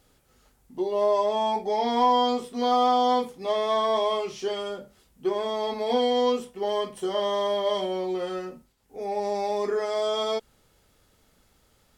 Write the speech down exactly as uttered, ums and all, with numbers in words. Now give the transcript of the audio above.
Благослов наше домовство целе,